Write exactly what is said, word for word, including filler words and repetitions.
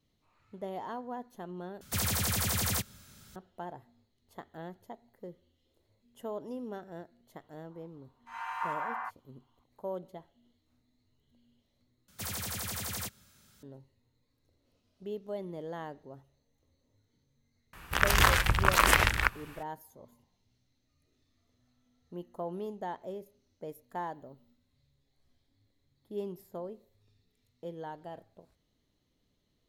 de agua chama para cha'a chaku choni ma'a cha'a bemu de koya no vivo en el agua, tengo piernas y brazos, mi comida es pescado. ¿Quién soy? El lagarto.